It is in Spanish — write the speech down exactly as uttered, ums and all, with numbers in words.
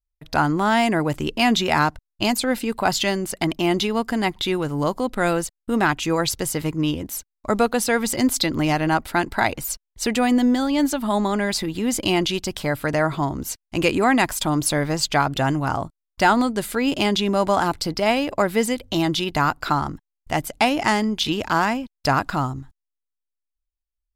online or with the Angie app, answer a few questions, and Angie will connect you with local pros who match your specific needs. Or book a service instantly at an upfront price. So join the millions of homeowners who use Angie to care for their homes and get your next home service job done well. Download the free Angie mobile app today or visit Angie dot com. That's A N G I dot com.